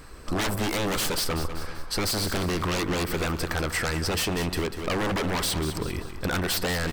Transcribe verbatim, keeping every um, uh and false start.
love the English system, so this is going to be a great way for them to kind of transition into it a little bit more smoothly and understand